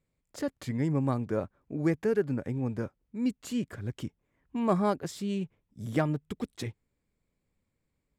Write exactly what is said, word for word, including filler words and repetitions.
ꯆꯠꯇ꯭ꯔꯤꯉꯩ ꯃꯃꯥꯡꯗ ꯋꯦꯇꯔ ꯑꯗꯨꯅ ꯑꯩꯉꯣꯟꯗ ꯃꯤꯠꯆꯤ ꯈꯠꯂꯛꯈꯤ꯫ ꯃꯍꯥꯛ ꯑꯁꯤ ꯌꯥꯝꯅ ꯇꯨꯀꯠꯆꯩ꯫